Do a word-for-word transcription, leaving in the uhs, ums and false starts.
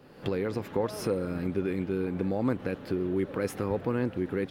Players, of course, uh, in the in the in the moment that uh, we press the opponent, we create